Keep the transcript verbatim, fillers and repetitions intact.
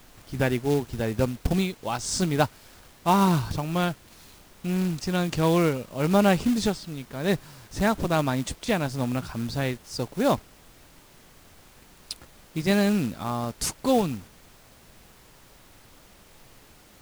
기다리고 기다리던 봄이 왔습니다. 아 정말 음 지난 겨울 얼마나 힘드셨습니까? 네, 생각보다 많이 춥지 않아서 너무나 감사했었고요. 이제는 어, 두꺼운